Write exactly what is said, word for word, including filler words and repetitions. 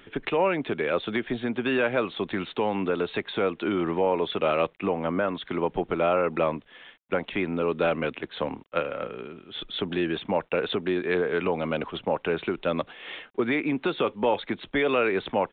Förklaring till det, alltså det finns inte via hälsotillstånd eller sexuellt urval och sådär att långa män skulle vara populärare bland, bland kvinnor och därmed liksom eh, så blir vi smartare, så blir eh, långa människor smartare i slutändan. Och det är inte så att basketspelare är smart,